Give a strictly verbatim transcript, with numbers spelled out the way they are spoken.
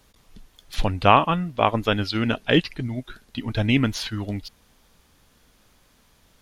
Von da an waren seine Söhne alt genug, die Unternehmensführung